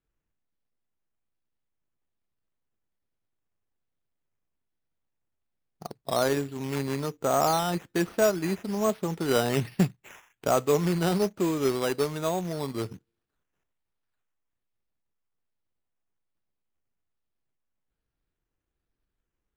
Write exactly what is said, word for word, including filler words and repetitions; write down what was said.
Mas o menino tá especialista no assunto já, hein? Tá dominando tudo, vai dominar o mundo.